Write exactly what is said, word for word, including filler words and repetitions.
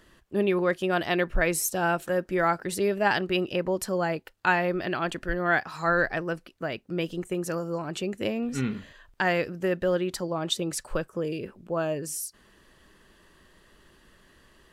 when you're working on enterprise stuff, the bureaucracy of that, and being able to, like, I'm an entrepreneur at heart. I love, like, making things. I love launching things. Mm. I the ability to launch things quickly was